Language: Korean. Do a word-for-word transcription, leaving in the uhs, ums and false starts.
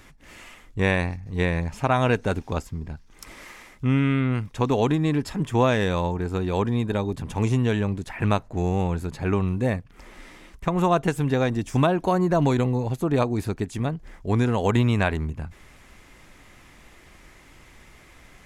예, 예, 사랑을 했다 듣고 왔습니다. 음, 저도 어린이를 참 좋아해요. 그래서 어린이들하고 참 정신연령도 잘 맞고 그래서 잘 노는데 평소 같았으면 제가 이제 주말권이다 뭐 이런 거 헛소리 하고 있었겠지만 오늘은 어린이날입니다.